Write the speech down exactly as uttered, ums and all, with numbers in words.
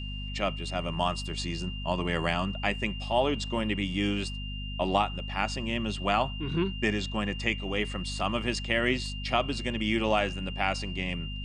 Chubb just have a monster season all the way around. I think Pollard's going to be used a lot in the passing game as well. Mm-hmm. That is going to take away from some of his carries. Chubb is going to be utilized in the passing game